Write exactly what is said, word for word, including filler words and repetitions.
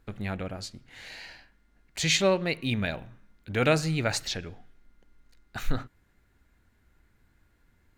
to kniha dorazí. Přišel mi e-mail. Dorazí ve středu.